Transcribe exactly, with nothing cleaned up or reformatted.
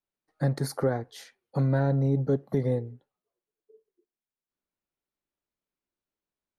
And to scratch, a man need but begin.